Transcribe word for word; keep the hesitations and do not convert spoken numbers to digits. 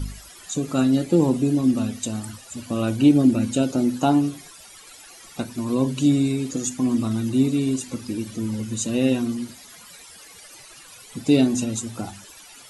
sukanya tuh hobi membaca, apalagi membaca tentang teknologi, terus pengembangan diri, seperti itu. Hobi saya yang itu yang saya suka.